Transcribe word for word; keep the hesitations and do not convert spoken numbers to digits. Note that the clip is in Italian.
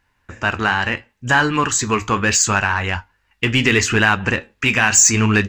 A parlare, Dalmor si voltò verso Araya e vide le sue labbra piegarsi in un